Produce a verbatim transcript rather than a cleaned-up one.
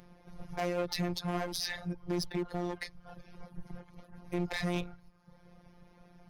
eight or ten times these people look in pain.